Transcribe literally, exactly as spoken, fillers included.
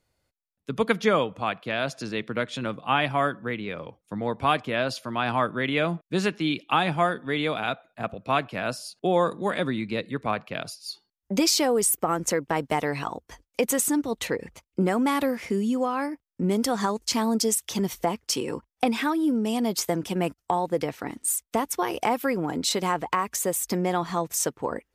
The Book of Joe podcast is a production of iHeartRadio. For more podcasts from iHeartRadio, visit the iHeartRadio app, Apple Podcasts, or wherever you get your podcasts. This show is sponsored by BetterHelp. It's a simple truth. No matter who you are, mental health challenges can affect you, and how you manage them can make all the difference. That's why everyone should have access to mental health support.